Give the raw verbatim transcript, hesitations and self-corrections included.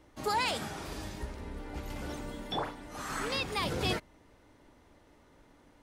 Play! Midnight